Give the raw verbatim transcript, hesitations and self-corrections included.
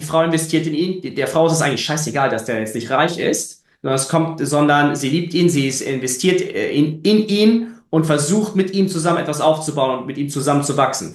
Frau investiert in ihn, der Frau ist es eigentlich scheißegal, dass der jetzt nicht reich ist, sondern, es kommt, sondern sie liebt ihn, sie ist investiert in, in ihn und versucht mit ihm zusammen etwas aufzubauen und mit ihm zusammen zu wachsen.